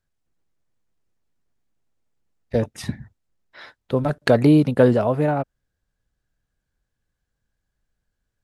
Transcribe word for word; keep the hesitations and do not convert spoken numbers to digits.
अच्छा, तो मैं कल ही निकल जाओ फिर आप।